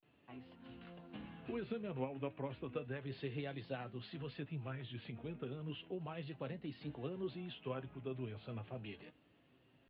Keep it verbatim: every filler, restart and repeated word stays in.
O exame anual da próstata deve ser realizado se você tem mais de cinquenta anos ou mais de quarenta e cinco anos e histórico da doença na família.